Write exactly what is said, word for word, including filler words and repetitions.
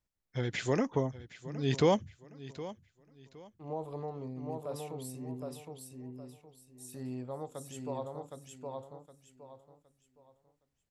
Euh, Et puis voilà quoi. Et toi? Moi, vraiment, mes, mes passions, c'est c'est- c'est vraiment faire du sport à fond.